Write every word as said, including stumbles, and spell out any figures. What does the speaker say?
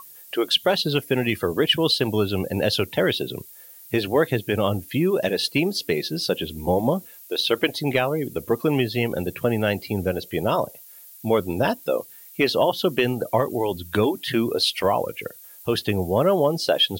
To express his affinity for ritual symbolism and esotericism, his work has been on view at esteemed spaces such as MoMA, the Serpentine Gallery, the Brooklyn Museum, and the twenty nineteen Venice Biennale. More than that, though, he has also been the art world's go-to astrologer, hosting one-on-one sessions